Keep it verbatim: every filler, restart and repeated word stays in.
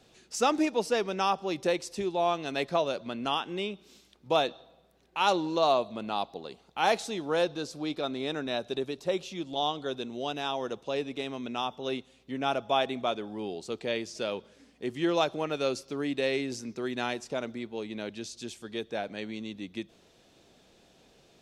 Some people say Monopoly takes too long, and they call it monotony, but I love Monopoly. I actually read this week on the internet that if it takes you longer than one hour to play the game of Monopoly, you're not abiding by the rules, okay? So if you're like one of those three days and three nights kind of people, you know, just, just forget that. Maybe you need to get